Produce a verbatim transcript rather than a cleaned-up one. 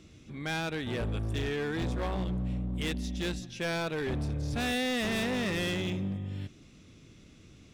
Matter, yeah, the theory's wrong. It's just chatter, it's insane.